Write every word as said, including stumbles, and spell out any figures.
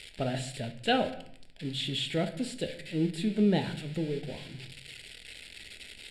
But I stepped out, and she struck the stick into the mat of the wigwam.